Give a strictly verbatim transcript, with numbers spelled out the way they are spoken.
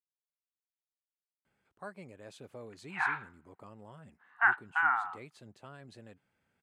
Parking at S F O is easy when you book online. You can choose dates and times in advance.